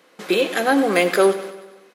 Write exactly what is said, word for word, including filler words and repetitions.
Bé, en el moment que